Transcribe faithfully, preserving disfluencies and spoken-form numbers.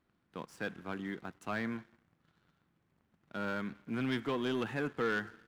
dot set value at time. Um, and then we've got a little helper